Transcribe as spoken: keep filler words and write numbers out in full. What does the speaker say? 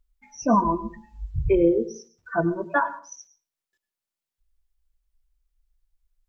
song is Come With Us.